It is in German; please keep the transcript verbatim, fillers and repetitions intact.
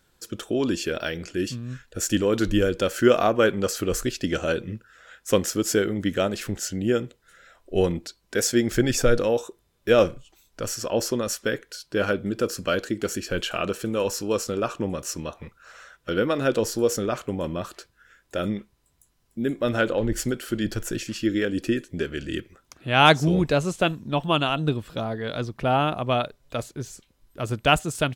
das Bedrohliche eigentlich, mhm. dass die Leute, die halt dafür arbeiten, das für das Richtige halten, sonst wird es ja irgendwie gar nicht funktionieren. Und deswegen finde ich es halt auch, ja, das ist auch so ein Aspekt, der halt mit dazu beiträgt, dass ich halt schade finde, aus sowas eine Lachnummer zu machen. Weil wenn man halt aus sowas eine Lachnummer macht, dann nimmt man halt auch nichts mit für die tatsächliche Realität, in der wir leben. Ja, gut, so. Das ist dann nochmal eine andere Frage. Also klar, aber das ist, also das ist dann